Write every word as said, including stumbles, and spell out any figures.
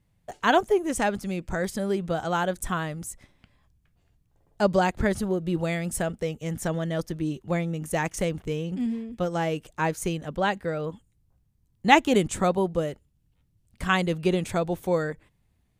I don't think this happened to me personally, but a lot of times a black person would be wearing something and someone else would be wearing the exact same thing. Mm-hmm. But like I've seen a black girl not get in trouble, but kind of get in trouble for